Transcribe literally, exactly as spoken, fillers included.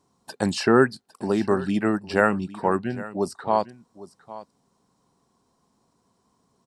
ensured Labour leader Jeremy Corbyn was caught